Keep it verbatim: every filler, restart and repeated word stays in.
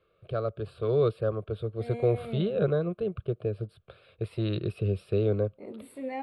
aquela pessoa, se é uma pessoa que você confia, É, né, não tem por que ter essa dis esse esse receio, né. é, senão